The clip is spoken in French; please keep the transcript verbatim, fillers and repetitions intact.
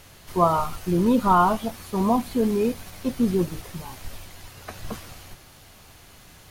voire les mirages sont mentionnés épisodiquement.